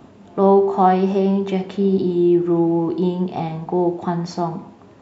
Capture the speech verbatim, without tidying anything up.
Loh Kok Heng Jackie Yi Ru Ying and Koh Guan Song